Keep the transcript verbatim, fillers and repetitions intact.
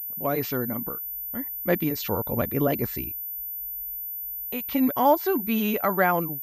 Why is there a number? Right? Might be historical, might be legacy. It can also be around